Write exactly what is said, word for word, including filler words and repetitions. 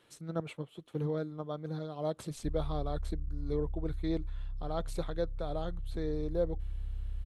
بس ان انا مش مبسوط في الهوايه اللي انا بعملها، على عكس السباحه، على عكس ركوب الخيل، على عكس حاجات، على عكس لعب